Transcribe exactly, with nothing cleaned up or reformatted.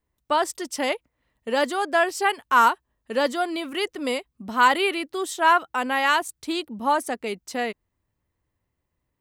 स्पष्ट छै, रजोदर्शन आ रजोनिवृत्त मे भारी ऋतुस्राव अनायास ठीक भऽ सकैत छै।